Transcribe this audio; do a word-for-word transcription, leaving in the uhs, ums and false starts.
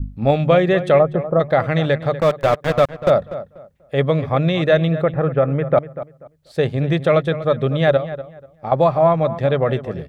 ମୁମ୍ବାଇରେ ଚଳଚ୍ଚିତ୍ର କାହାଣୀ ଲେଖକ ଜାଭେଦ ଅଖ୍ତର ଏବଂ ହନି ଇରାନୀଙ୍କ ଠାରୁ ଜନ୍ମିତ ସେ ହିନ୍ଦୀ ଚଳଚ୍ଚିତ୍ର ଦୁନିଆର ଆବହାୱା ମଧ୍ୟରେ ବଢ଼ିଥିଲେ ।